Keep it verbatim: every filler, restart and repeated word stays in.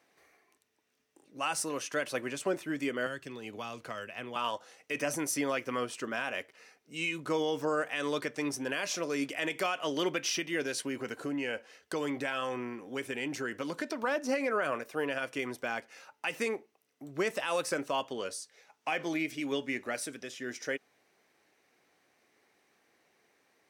last little stretch, like we just went through the American League wildcard, and while it doesn't seem like the most dramatic, you go over and look at things in the National League, and it got a little bit shittier this week with Acuna going down with an injury. But look at the Reds hanging around at three and a half games back. I think with Alex Anthopoulos, I believe he will be aggressive at this year's trade.